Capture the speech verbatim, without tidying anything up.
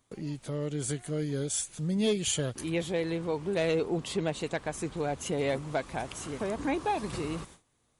I to ryzyko jest mniejsze. Jeżeli w ogóle utrzyma się taka sytuacja jak wakacje, to jak najbardziej.